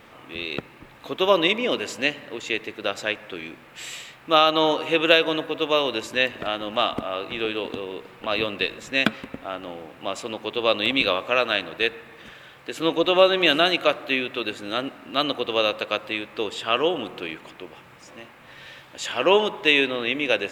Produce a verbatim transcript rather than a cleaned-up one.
えー、言葉の意味をですね教えてくださいという、まあ、あのヘブライ語の言葉をですねあの、まあ、いろいろ、まあ、読んでですねあの、まあ、その言葉の意味がわからないので、でその言葉の意味は何かっていうとですね 何, 何の言葉だったかっていうとシャロームという言葉ですね。シャロームっていうのの意味がです